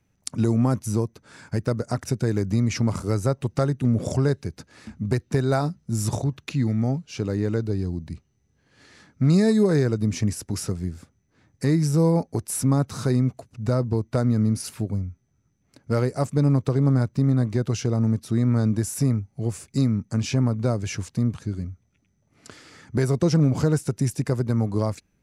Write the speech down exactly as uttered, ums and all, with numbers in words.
לעומת זאת, הייתה באקציית הילדים משום הכרזה טוטלית ומוחלטת, בטלה זכות קיומו של הילד היהודי. מי היו הילדים שנספו סביב? איזו עוצמת חיים קופדה באותם ימים ספורים? והרי אף בין הנותרים המעטים מן הגטו שלנו מצויים מהנדסים, רופאים, אנשי מדע ושופטים בכירים. בעזרתו של מומחה לסטטיסטיקה ודמוגרפיה,